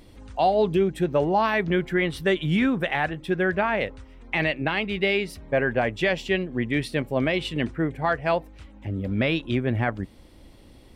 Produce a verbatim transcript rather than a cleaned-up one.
all due to the live nutrients that you've added to their diet. And at ninety days, better digestion, reduced inflammation, improved heart health, and you may even have